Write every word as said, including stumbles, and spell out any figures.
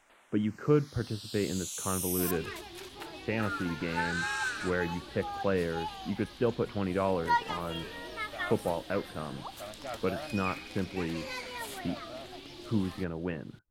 but you could participate in this convoluted fantasy game where you pick players. You could still put twenty dollars on football outcomes, but it's not simply the, who's going to win.